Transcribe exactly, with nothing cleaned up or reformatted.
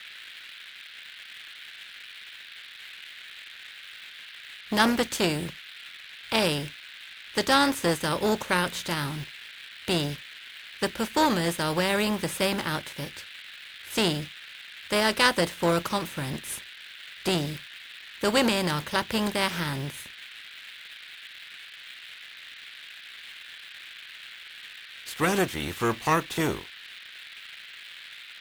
Number two. A. The dancers are all crouched down. B. The performers are wearing the same outfit. C. They are gathered for a conference. D. The women are clapping their hands. Strategy for part two.